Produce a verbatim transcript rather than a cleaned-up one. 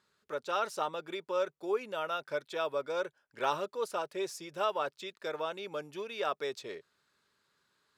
પ્રચાર સામગ્રી પર કોઈ નાણાં ખર્ચ્યા વગર ગ્રાહકો સાથે સીધા વાતચીત કરવાની મંજૂરી આપે છે.